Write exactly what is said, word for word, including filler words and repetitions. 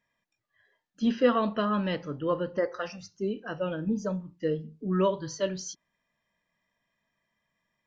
Différents paramètres doivent être ajustés avant la mise en bouteille ou lors de celle-ci.